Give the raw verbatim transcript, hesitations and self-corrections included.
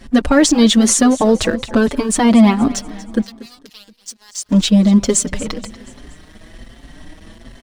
The parsonage was so altered, both inside and out, that than she had anticipated.